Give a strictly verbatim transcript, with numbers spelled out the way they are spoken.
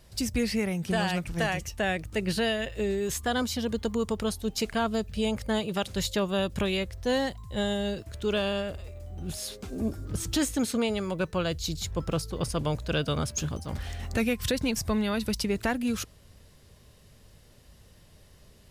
Ci z pierwszej ręki, tak, można powiedzieć. Tak, tak. Także y, staram się, żeby to były po prostu ciekawe, piękne i wartościowe projekty, y, które z, z czystym sumieniem mogę polecić po prostu osobom, które do nas przychodzą. Tak jak wcześniej wspomniałaś, właściwie targi już